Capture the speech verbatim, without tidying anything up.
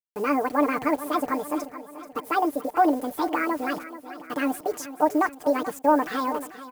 know what one of our poets says upon this subject, that silence is the ornament and safeguard of life, that our speech ought not to be like a storm of hail that